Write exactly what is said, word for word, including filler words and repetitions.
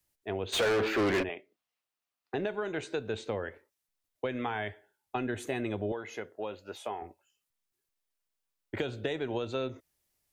and was served food and ate. I never understood this story when my understanding of worship was the songs. Because David was a